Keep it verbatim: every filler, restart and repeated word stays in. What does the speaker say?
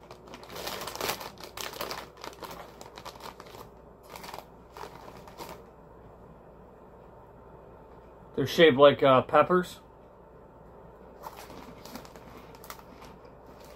They're shaped like uh, peppers.